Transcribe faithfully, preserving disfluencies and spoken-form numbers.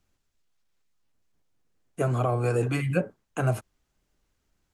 يا نهار ابيض البيلي ده انا